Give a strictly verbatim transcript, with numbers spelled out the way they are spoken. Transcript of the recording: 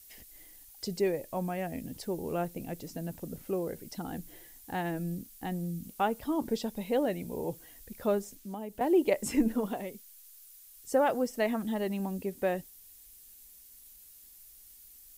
to do it on my own at all. I think I just end up on the floor every time. Um, and I can't push up a hill anymore because my belly gets in the way. So at Worcester, they haven't had anyone give birth